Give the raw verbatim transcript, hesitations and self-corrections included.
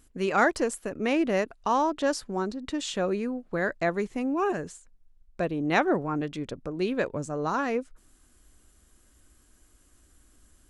The artist that made it all just wanted to show you where everything was, but he never wanted you to believe it was alive.